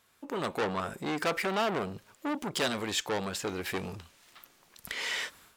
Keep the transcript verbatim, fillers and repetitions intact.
Όποιον ακόμα ή κάποιον άλλον, όπου και αν βρισκόμαστε, αδελφοί μου.